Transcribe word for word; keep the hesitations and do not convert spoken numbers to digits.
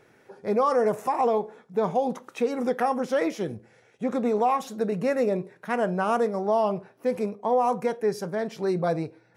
in order to follow the whole chain of the conversation. You could be lost at the beginning and kind of nodding along, thinking, oh, I'll get this eventually by the